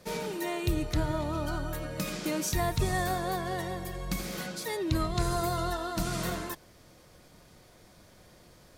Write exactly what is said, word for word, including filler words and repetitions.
泪口丢下的承诺。